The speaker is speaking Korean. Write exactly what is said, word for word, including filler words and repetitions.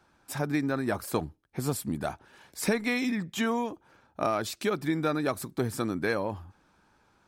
사드린다는 약속 했었습니다. 세계 일주 아, 시켜드린다는 약속도 했었는데요.